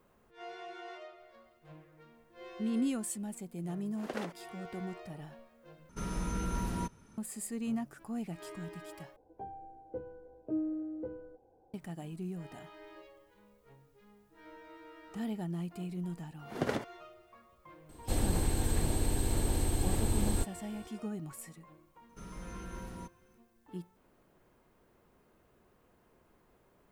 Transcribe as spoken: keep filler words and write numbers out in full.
耳を澄ませて波の音を聞こうと思ったら、すすり泣く声が聞こえてきた。誰かがいるようだ。誰が泣いているのだろう。男のささやき声もする。